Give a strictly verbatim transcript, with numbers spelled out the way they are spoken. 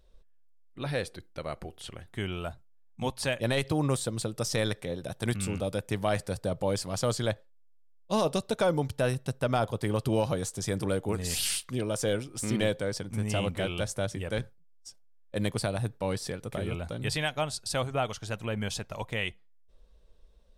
lähestyttävä putsle. Kyllä. Mut se... Ja ne ei tunnu semmoiselta selkeiltä, että nyt mm. sulta otettiin vaihtoehtoja pois, vaan se on silleen, oh, totta kai mun pitää jättää tämä kotilo tuohon, ja sitten siihen tulee joku, niin. jolla se sinetöi sen, että niin, sä voit käyttää sitä sitten Jep. ennen kuin sä lähdet pois sieltä tai kyllä. jotain. Ja siinä kanssa se on hyvä, koska siellä tulee myös se, että okei,